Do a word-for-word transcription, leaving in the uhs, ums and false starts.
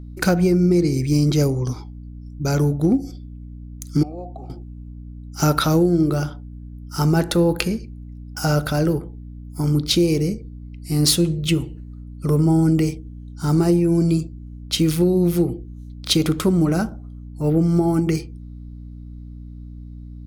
Ebika by'emmere eby'enjawulo: balugu, muwogo, akawunga, amatooke, akalo, omuceere, ensujju, lumonde, amayuuni, kivuuvu, kyetutumula, obummonde.